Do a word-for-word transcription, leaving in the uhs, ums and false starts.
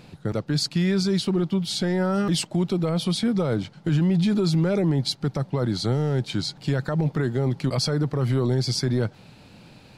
da pesquisa e, sobretudo, sem a escuta da sociedade. Veja, medidas meramente espetacularizantes que acabam pregando que a saída para a violência seria